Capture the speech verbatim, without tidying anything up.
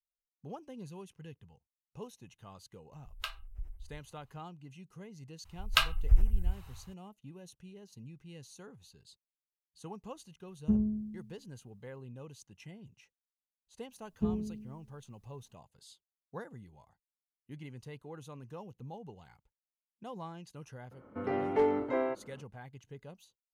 But one thing is always predictable. Postage costs go up. Stamps dot com gives you crazy discounts of up to eighty-nine percent off U S P S and U P S services. So when postage goes up, your business will barely notice the change. Stamps dot com is like your own personal post office, wherever you are. You can even take orders on the go with the mobile app. No lines, no traffic, no waiting. Schedule package pickups,